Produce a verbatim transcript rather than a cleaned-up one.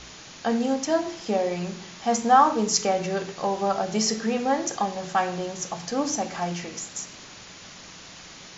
A Newton hearing has now been scheduled over a disagreement on the findings of two psychiatrists.